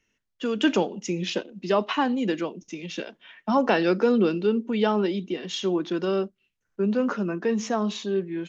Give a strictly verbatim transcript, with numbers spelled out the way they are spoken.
就这种精神，比较叛逆的这种精神。然后感觉跟伦敦不一样的一点是，我觉得伦敦可能更像是比如